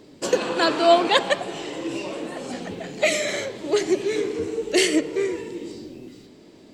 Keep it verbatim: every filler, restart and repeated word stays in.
Надолго?